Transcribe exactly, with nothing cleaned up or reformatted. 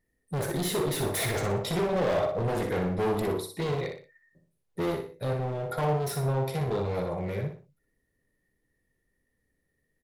なんですか、衣装、衣装っていうか、その着るものは同じく道着を着て、で、あの、顔にその剣道のようなお面